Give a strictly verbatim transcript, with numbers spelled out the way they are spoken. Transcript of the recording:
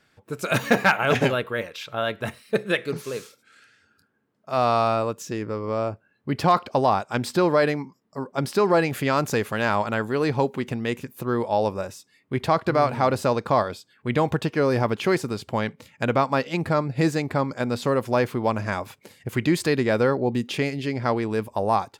That's I hope you like ranch. I like that that good flavor. Uh, let's see. Blah, blah, blah. We talked a lot. I'm still writing. I'm still writing Fiance for now, and I really hope we can make it through all of this. We talked about mm-hmm. how to sell the cars. We don't particularly have a choice at this point, and about my income, his income, and the sort of life we want to have. If we do stay together, we'll be changing how we live a lot.